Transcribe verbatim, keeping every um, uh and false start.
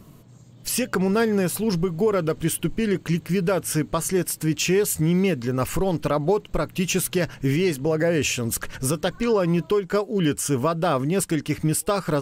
Все коммунальные службы города приступили к ликвидации последствий ЧС немедленно. Фронт работ практически весь Благовещенск. Затопило не только улицы. Вода в нескольких местах